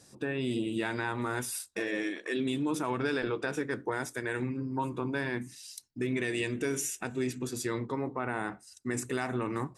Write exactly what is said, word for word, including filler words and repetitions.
y ya nada más eh, el mismo sabor del elote hace que puedas tener un montón de, de ingredientes a tu disposición como para mezclarlo, ¿no?